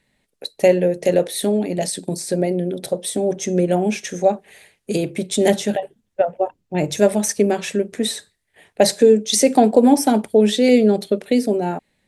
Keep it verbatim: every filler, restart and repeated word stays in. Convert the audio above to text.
telle, telle option et la seconde semaine une autre option où tu mélanges, tu vois. Et puis tu naturellement, tu vas voir, ouais, tu vas voir ce qui marche le plus. Parce que tu sais, quand on commence un projet, une entreprise, on a